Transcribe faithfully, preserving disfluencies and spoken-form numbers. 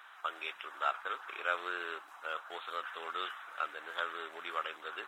பங்கேற்றிருந்தார்கள். இரவு போசனத்தோடு அந்த நிகழ்வு முடிவடைந்தது.